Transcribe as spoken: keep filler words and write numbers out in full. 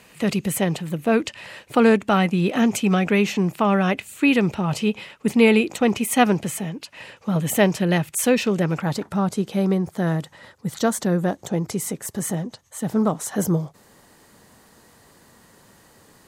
thirty percent of the vote, followed by the anti-migration far-right Freedom Party with nearly twenty-seven percent, while the centre-left Social Democratic Party came in third with just over twenty-six percent. Stefan Boss has more.